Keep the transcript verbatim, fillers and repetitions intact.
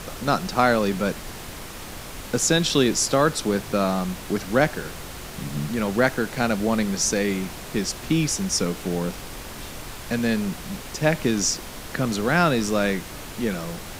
not entirely, but essentially it starts with um, with Wrecker. Mm-hmm. You know, Wrecker kind of wanting to say his piece and so forth, and then Tech is comes around. He's like, you know,